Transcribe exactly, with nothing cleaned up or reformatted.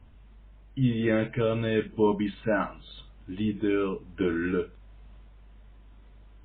Il y incarnait Bobby Sands, leader de l'.